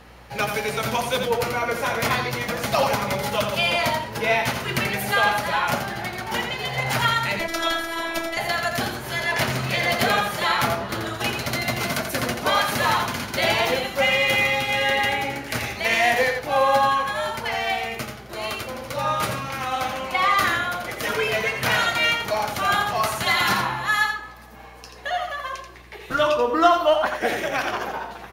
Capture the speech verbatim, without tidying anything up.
Nothing is impossible when I'm having having you restored. I'm unstoppable. Yeah, yeah. We bring the stars out. We bring the women in the top. And it's awesome. Let's have a toast to celebration. Get the dogs out. Do the weekend till we pass out. Let it rain. Let it pour away. We can go down until we hit the ground and pass out. Bloco, bloco.